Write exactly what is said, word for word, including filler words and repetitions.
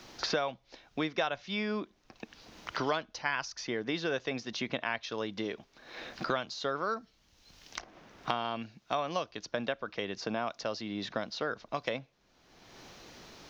So we've got a few grunt tasks here. These are the things that you can actually do. Grunt server. Um, oh, and look, it's been deprecated, so now it tells you to use grunt serve. Okay.